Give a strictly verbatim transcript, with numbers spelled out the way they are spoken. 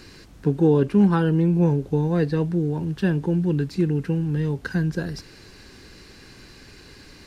不过中华人民共和国外交部网站公布的记录中没有刊载。